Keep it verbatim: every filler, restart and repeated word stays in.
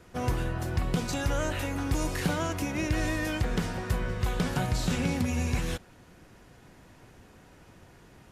언제나 행복하길. 아침이